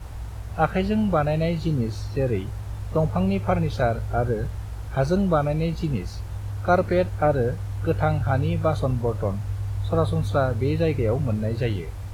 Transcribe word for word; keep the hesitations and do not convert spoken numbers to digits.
आखाइजों बानायनाय जिनिस जेरै दंफांनि फार्निचार आरो हाजों बानायनाय जिनिस, कारपेट आरो गोथां हानि बासन-बर्तन सरासनस्रा बे जायगायाव मोननाय जायो।